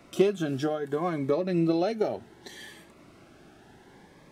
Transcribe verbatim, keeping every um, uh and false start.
kids enjoy doing, building the Lego.